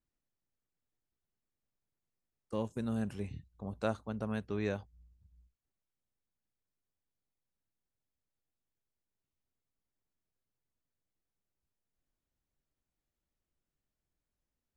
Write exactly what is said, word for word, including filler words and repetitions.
Todo fino, Henry. ¿Cómo estás? Cuéntame de tu vida.